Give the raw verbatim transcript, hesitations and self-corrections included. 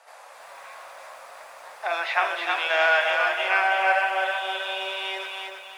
الحمد لله رب العالمين.